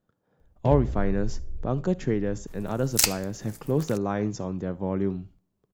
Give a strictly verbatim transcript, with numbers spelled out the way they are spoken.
oil refiners bunker traders and other suppliers have closed the lines on their volume